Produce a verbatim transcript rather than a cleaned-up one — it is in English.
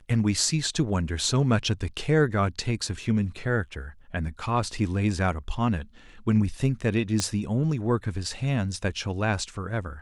and we cease to wonder so much at the care God takes of human character and the cost He lays out upon it, when we think that it is the only work of His hands that shall last forever.